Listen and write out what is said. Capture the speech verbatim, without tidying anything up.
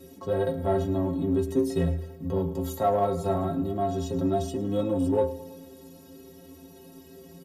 ważną inwestycję, bo powstała za niemalże siedemnaście milionów złotych.